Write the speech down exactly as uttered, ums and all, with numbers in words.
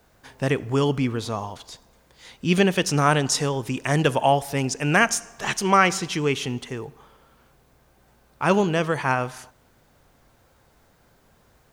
that it will be resolved, even if it's not until the end of all things. And that's that's my situation too. I will never have